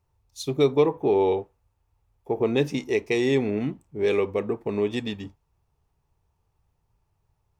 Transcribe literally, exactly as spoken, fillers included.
suka gorko koko nati e kaye mum welo baɗɗo ponoji ɗiɗi